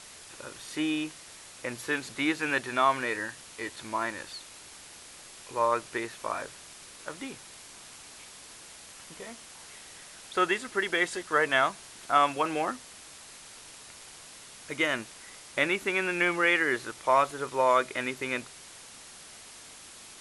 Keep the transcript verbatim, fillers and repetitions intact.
of c, and since d is in the denominator, it's minus log base five of d. Okay, so these are pretty basic right now. Um, one more. Again, anything in the numerator is a positive log, anything in